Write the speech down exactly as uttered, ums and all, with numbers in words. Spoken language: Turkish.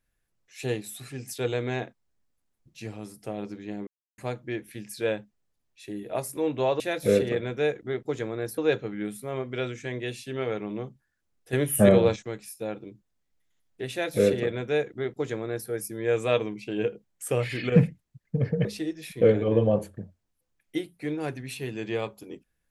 Şey su filtreleme cihazı tarzı bir yani ufak bir filtre şeyi. Aslında onu doğada her şey Evet. yerine de böyle kocaman espresso da yapabiliyorsun ama biraz üşengeçliğime ver onu. Temiz suya Ha, ulaşmak isterdim. Yaşar şişe evet. yerine de böyle kocaman S O S'imi yazardım şeye sahile. Ama şeyi düşün Evet, o da yani. mantıklı. İlk gün hadi bir şeyleri yaptın.